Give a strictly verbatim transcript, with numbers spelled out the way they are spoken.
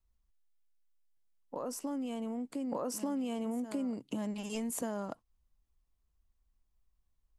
واصلا يعني ممكن واصلا يعني يعني ينسى. ممكن يعني ينسى